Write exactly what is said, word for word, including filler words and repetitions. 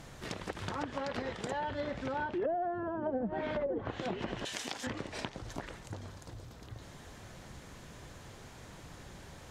Antwort ready, flott. Yeah. Hey.